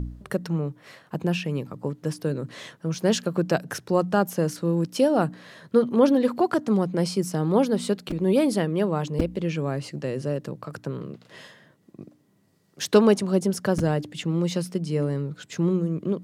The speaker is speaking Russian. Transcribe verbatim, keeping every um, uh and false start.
к этому отношения какого-то достойного. Потому что, знаешь, какая-то эксплуатация своего тела, ну, можно легко к этому относиться, а можно все-таки, ну, я не знаю, мне важно, я переживаю всегда из-за этого, как там, что мы этим хотим сказать, почему мы сейчас это делаем, почему мы, ну,